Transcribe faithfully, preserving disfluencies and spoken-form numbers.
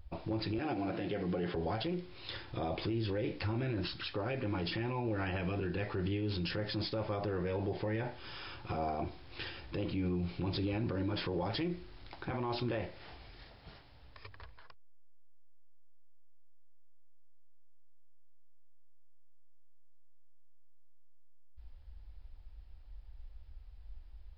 Once again, I want to thank everybody for watching. Uh, please rate, comment, and subscribe to my channel where I have other deck reviews and tricks and stuff out there available for you. Uh, thank you once again very much for watching. Have an awesome day.